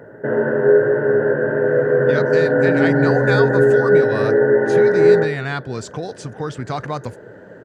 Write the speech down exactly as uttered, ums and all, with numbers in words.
Yep, and, and I know now the formula to the Indianapolis Colts. Of course, we talk about the